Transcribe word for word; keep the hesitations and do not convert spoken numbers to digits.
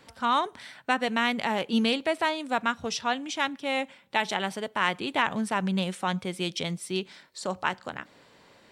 کام و به من ایمیل بزنید و من خوشحال میشم که در جلسات بعدی در اون زمینه فانتزی جنسی صحبت کنم.